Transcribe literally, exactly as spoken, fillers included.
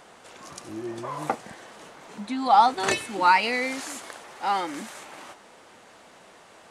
Do all those wires, um,